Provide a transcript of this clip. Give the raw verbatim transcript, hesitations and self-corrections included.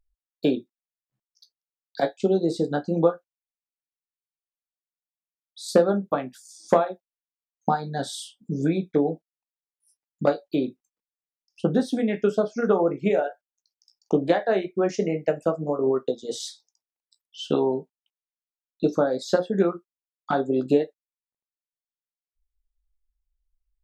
eight. Actually, this is nothing but seven point five minus V two by eight. So this we need to substitute over here to get an equation in terms of node voltages. So if I substitute, I will get